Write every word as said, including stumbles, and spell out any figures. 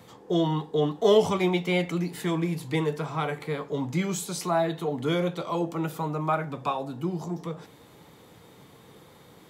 om, om ongelimiteerd veel leads binnen te harken, om deals te sluiten, om deuren te openen van de markt, bepaalde doelgroepen.